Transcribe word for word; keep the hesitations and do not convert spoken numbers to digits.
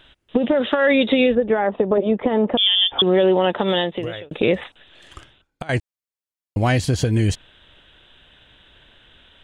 We prefer you to use the drive-thru, but you can come. We really want to come in and see right. the showcase. All right. Why is this a news?